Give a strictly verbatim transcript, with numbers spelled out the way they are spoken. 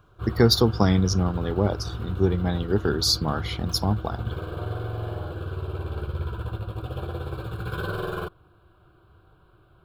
The coastal plain is normally wet, including many rivers, marsh, and swampland.